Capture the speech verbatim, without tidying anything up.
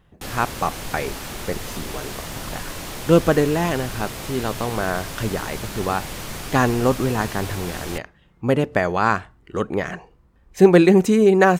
ถ้าปรับไปเป็นสี่วันต่อสัปดาห์โดยประเด็นแรกนะครับที่เราต้องมาขยายก็คือว่าการลดเวลาการทำงานเนี่ยไม่ได้แปลว่าลดงานซึ่งเป็นเรื่องที่น่า